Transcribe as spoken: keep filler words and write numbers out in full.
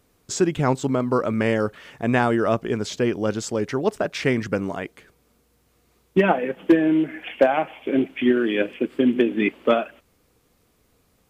city council member, a mayor, and now you're up in the state legislature. What's that change been like? Yeah, it's been fast and furious. It's been busy, but